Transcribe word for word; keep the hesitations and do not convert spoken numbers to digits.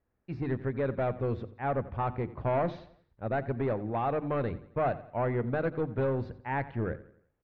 Easy to forget about those out-of-pocket costs. Now, that could be a lot of money, but are your medical bills accurate?